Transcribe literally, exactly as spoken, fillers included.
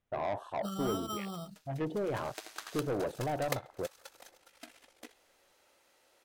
找好做一点。但是这样，就是我从外边买回